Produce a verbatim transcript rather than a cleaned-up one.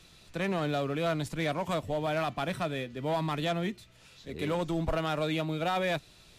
estreno en la Euroliga en Estrella Roja, que jugaba, era la pareja de, de Boban Marjanovic, sí. eh, que luego tuvo un problema de rodilla muy grave.